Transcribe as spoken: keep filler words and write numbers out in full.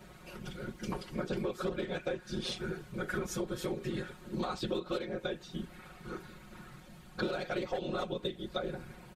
那真无可能的代志，那可受的兄弟啊，嘛是无可能的代志。过来甲你哄啦，无第二代啦。